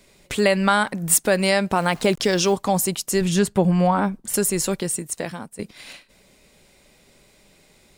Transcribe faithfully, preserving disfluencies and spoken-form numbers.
pleinement disponible pendant quelques jours consécutifs juste pour moi, ça, c'est sûr que c'est différent, tu sais.